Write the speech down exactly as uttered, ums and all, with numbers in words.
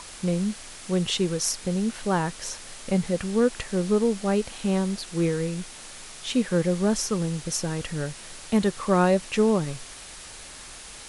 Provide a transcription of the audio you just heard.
when she was spinning flax and had worked her little white hands weary, she heard a rustling beside her and a cry of joy.